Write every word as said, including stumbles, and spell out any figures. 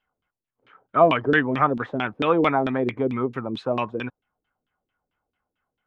Oh, agreed one hundred percent. Philly went out and made a good move for themselves, and